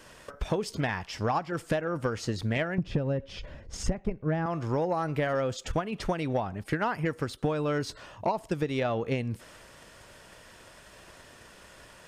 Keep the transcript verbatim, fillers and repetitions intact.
Post-match, Roger Federer versus Marin Cilic, second round Roland Garros twenty twenty-one. If you're not here for spoilers, off the video in